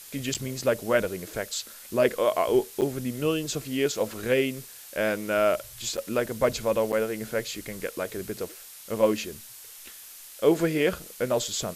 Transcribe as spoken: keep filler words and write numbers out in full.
it just means like weathering effects, like uh, over the millions of years of rain and uh, just like a bunch of other weathering effects, you can get like a bit of erosion over here, and also sun.